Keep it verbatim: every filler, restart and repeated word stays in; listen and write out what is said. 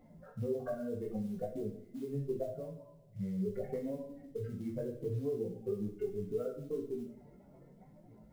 nuevos canales de comunicación. Y en este caso, eh, lo que hacemos es utilizar este nuevo producto cultural,